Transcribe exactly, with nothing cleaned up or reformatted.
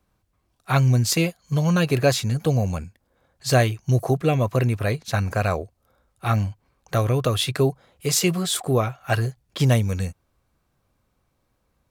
आं मोनसे न' नागिरगासिनो दङमोन, जाय मुखुब लामाफोरनिफ्राय जानगाराव। आं दावराव-दावसिखौ एसेबो सुखुआ आरो गिनाय मोनो।